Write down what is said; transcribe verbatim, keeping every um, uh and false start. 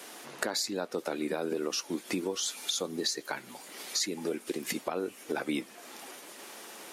Casi la totalidad de los cultivos son de secano, siendo el principal la vid.